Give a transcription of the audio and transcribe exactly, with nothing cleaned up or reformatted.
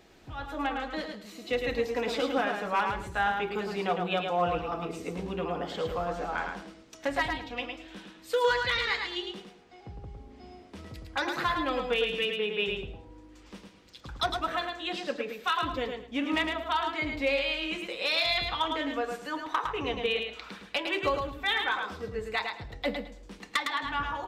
So my brother suggested it's going to chauffeur us around and stuff because, you know, we are balling, obviously. We wouldn't want to chauffeur us around. So, Nani, I'm gaan nou bij, bij, bij, bij. We gaan het eerst bij Fountain. You remember Fountain days? Yeah, Fountain was still popping a bit. And we go to Fairgrounds with this guy. I got my whole